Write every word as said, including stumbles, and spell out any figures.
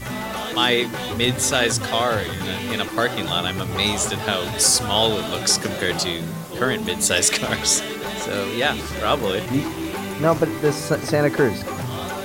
my mid-sized car in a, in a parking lot, I'm amazed at how small it looks compared to current mid-sized cars. So yeah, probably. No, but this Santa Cruz.